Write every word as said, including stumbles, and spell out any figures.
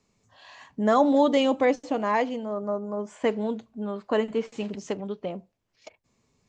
Não mudem o personagem no, no, no segundo, nos quarenta e cinco do segundo tempo.